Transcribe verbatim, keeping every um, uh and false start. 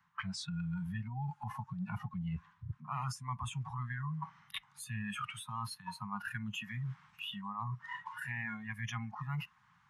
classe euh, vélo au Fauconnier, à Fauconnier. Ah, c'est ma passion pour le vélo. C'est surtout ça, ça m'a très motivé. Puis voilà. Après, il euh, y avait déjà mon cousin